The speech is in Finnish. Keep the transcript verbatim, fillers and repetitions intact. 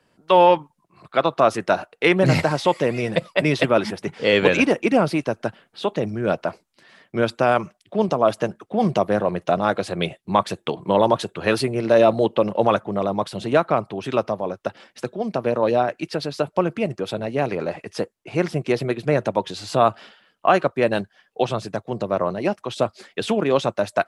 No, katsotaan sitä. Ei mennä tähän soteen niin, niin syvällisesti. Mutta idea, idea on siitä, että soten myötä myös tämä kuntalaisten kuntavero, mitä on aikaisemmin maksettu, me ollaan maksettu Helsingille ja muut on omalle kunnalle maksanut, se jakaantuu sillä tavalla, että sitä kuntaveroa jää itse asiassa paljon pienempi osa enää jäljelle, että se Helsinki esimerkiksi meidän tapauksessa saa aika pienen osan sitä kuntaveroa jatkossa, ja suuri osa tästä